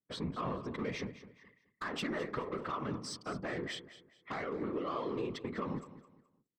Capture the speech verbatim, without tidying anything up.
of the Commission, and she made a couple of comments about how we will all need to become